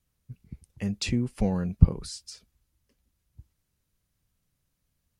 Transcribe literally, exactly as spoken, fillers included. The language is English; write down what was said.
and two foreign posts.